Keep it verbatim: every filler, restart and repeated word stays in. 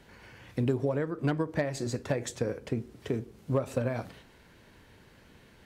and do whatever number of passes it takes to, to, to rough that out.